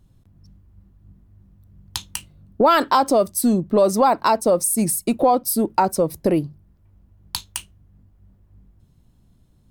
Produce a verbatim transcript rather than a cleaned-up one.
one out of two plus one out of six equal two out of three.